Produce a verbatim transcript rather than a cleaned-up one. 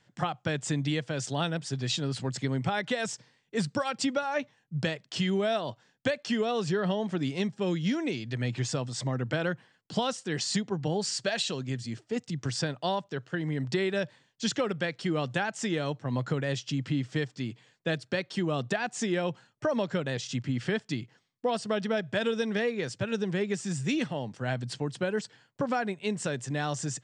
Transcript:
Prop bets and D F S lineups edition of the Sports Gambling Podcast is brought to you by BetQL. BetQL is your home for the info you need to make yourself a smarter better. Plus, their Super Bowl special gives you fifty percent off their premium data. Just go to bet Q L dot co, promo code S G P fifty. That's bet Q L dot co, promo code S G P fifty. We're also brought to you by Better Than Vegas. Better Than Vegas is the home for avid sports bettors, providing insights, analysis,